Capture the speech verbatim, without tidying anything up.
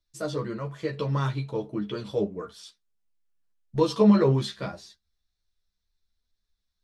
sobre un objeto mágico oculto en Hogwarts. ¿Vos cómo lo buscas?